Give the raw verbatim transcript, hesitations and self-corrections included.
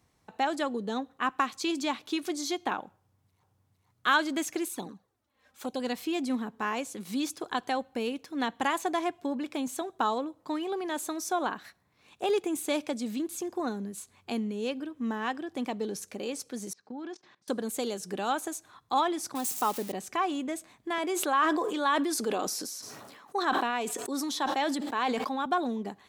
papel de algodão a partir de arquivo digital. Audiodescrição. Fotografia de um rapaz visto até o peito na Praça da República, em São Paulo, com iluminação solar. Ele tem cerca de vinte e cinco anos. É negro, magro, tem cabelos crespos, escuros, sobrancelhas grossas, olhos com as pálpebras caídas, nariz largo e lábios grossos. O rapaz usa um chapéu de palha com aba longa,